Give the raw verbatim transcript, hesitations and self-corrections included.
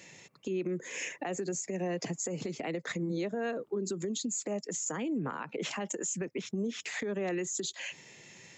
geben. Also das wäre tatsächlich eine Premiere und so wünschenswert es sein mag. Ich halte es wirklich nicht für realistisch,